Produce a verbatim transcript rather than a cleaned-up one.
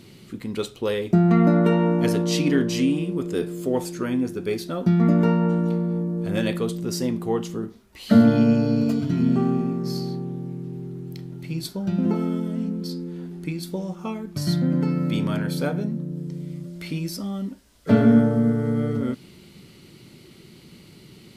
If we can just play as a cheater G with the fourth string as the bass note, and then it goes to the same chords for peace, peaceful minds, peaceful hearts, B minor seven, peace on earth.